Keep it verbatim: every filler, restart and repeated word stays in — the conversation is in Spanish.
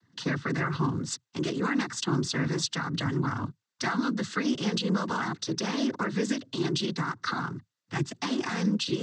care for their homes, and get your next home service job done well. Download the free Angie mobile app today or visit Angie dot com. That's A N G